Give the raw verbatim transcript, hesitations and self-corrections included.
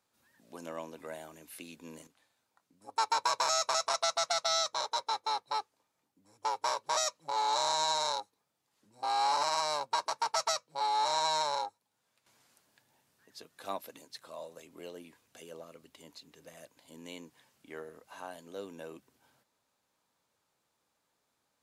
when they're on the ground and feeding. And it's a confidence call. They really pay a lot of attention to that. And then your high and low note